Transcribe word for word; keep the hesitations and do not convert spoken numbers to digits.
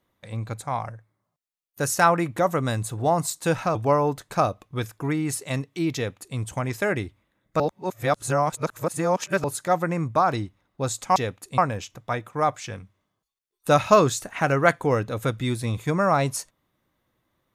in Qatar. The Saudi government wants to have a World Cup with Greece and Egypt in twenty thirty, but the governing body was tarnished by corruption. The host had a record of abusing human rights